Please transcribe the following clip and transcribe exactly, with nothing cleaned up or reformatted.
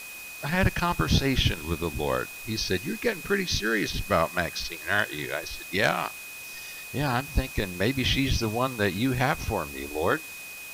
I had a conversation with the Lord. He said, "You're getting pretty serious about Maxine, aren't you?" I said, "Yeah. Yeah, I'm thinking maybe she's the one that you have for me, Lord."